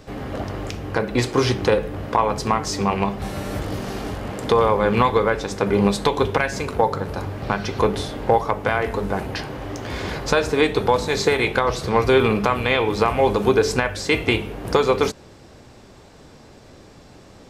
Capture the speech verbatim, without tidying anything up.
Kad ispružite palac maksimalno, to je ovaj, mnogo veća stabilnost. To kod pressing pokreta, znači kod O H P-a i kod bencha. Sad ste vidite u posljednjoj seriji, kao što ste možda vidjeli na thumbnailu, zamolio da bude Snap City, to je zato što